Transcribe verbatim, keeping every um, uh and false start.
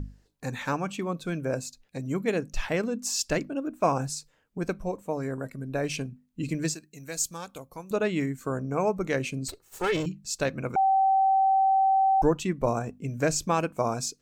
and how much you want to invest, and you'll get a tailored statement of advice with a portfolio recommendation. You can visit invest smart dot com dot a u for a no obligations free statement of advice. Brought to you by InvestSmart Advice